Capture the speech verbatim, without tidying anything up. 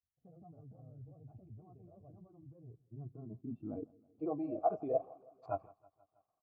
I can't do it. Like, your brother was better. You know what I'm saying? In the future, like, he gonna be. I can see that.